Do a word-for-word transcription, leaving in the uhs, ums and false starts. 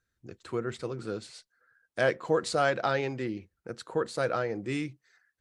if Twitter still exists, at Courtside I N D. That's Courtside I N D.